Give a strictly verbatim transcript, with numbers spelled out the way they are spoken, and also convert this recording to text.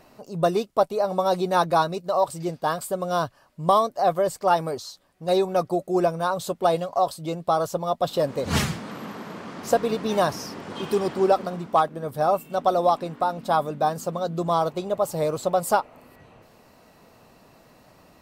Ibalik pati ang mga ginagamit na oxygen tanks ng mga Mount Everest climbers. Ngayong nagkukulang na ang supply ng oxygen para sa mga pasyente. Sa Pilipinas, itinutulak ng Department of Health na palawakin pa ang travel ban sa mga dumarating na pasahero sa bansa.